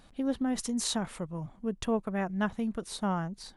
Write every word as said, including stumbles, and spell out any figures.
He was most insufferable, would talk about nothing but science.